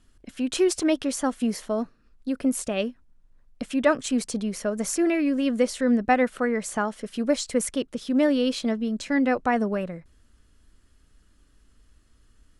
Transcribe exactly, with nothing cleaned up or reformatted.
If you choose to make yourself useful, you can stay. If you don't choose to do so, the sooner you leave this room the better for yourself if you wish to escape the humiliation of being turned out by the waiter.